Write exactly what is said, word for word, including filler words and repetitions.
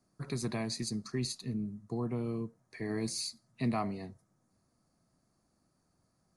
He worked as a diocesan priest in Bordeaux, Paris, and Amiens.